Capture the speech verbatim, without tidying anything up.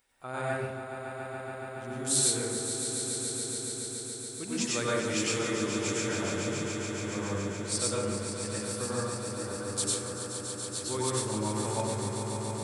I, your servant, wouldn't you like to show your children or sudden and infirm voice from among all?